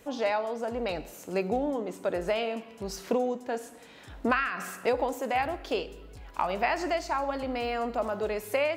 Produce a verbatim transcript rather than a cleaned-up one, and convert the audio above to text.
congela os alimentos, legumes, por exemplo, frutas, mas eu considero que ao invés de deixar o alimento amadurecer